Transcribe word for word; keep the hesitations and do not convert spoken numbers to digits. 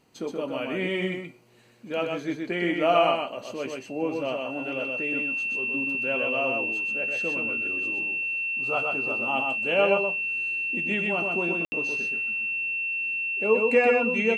seu camarim, já visitei lá a sua esposa, onde ela tem os produtos dela lá, os, como é que chama, meu Deus, os artesanatos dela, e digo uma coisa para você. Eu quero um dia